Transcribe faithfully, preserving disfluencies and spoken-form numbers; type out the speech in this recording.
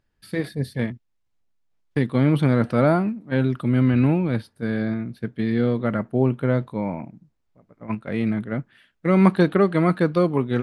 Sí, sí, sí. Sí, comimos en el restaurante, él comió menú, este, se pidió carapulcra con papa a la huancaína, creo. Creo más que, creo que más que todo porque